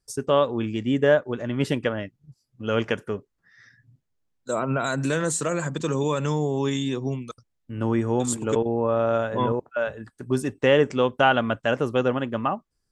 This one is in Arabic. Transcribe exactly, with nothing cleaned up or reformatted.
المتوسطه والجديده والانيميشن كمان، اللي هو الكرتون. لو انا اللي انا الصراحه اللي حبيته اللي هو نو واي هوم ده. نو واي هوم اسمه اللي كده. هو اللي اه هو الجزء الثالث اللي هو بتاع لما الثلاثه سبايدر مان اتجمعوا.